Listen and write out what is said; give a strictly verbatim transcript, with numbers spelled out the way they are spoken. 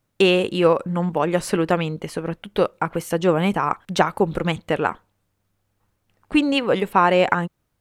e io non voglio assolutamente, soprattutto a questa giovane età, già comprometterla. Quindi voglio fare anche